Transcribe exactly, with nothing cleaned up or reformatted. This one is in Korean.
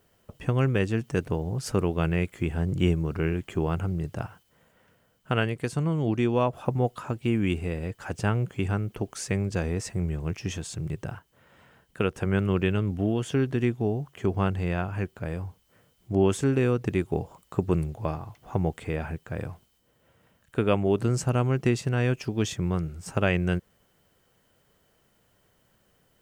평을 맺을 때도 서로 간에 귀한 예물을 교환합니다. 하나님께서는 우리와 화목하기 위해 가장 귀한 독생자의 생명을 주셨습니다. 그렇다면 우리는 무엇을 드리고 교환해야 할까요? 무엇을 내어드리고 그분과 화목해야 할까요? 그가 모든 사람을 대신하여 죽으심은 살아있는